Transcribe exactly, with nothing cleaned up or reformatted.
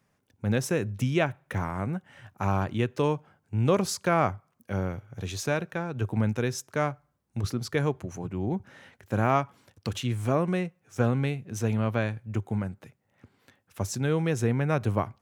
Jmenuje se Dia Khan a je to norská eh, režisérka, dokumentaristka muslimského původu, která točí velmi, velmi zajímavé dokumenty. Fascinují mě zejména dva.